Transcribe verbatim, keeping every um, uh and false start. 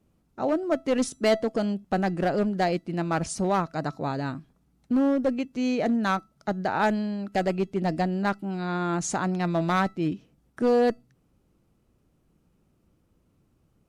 Awan mo ti respeto kan panagraem da iti namarswa kadakwada. No dagiti anak at daan kadagiti naganak nga saan nga mamati. Ket